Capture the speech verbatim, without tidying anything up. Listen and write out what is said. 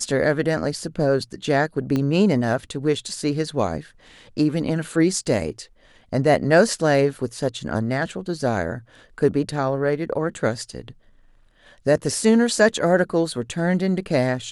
Lester evidently supposed that Jack would be mean enough to wish to see his wife, even in a free state, and that no slave with such an unnatural desire could be tolerated or trusted. That the sooner such articles were turned into cash,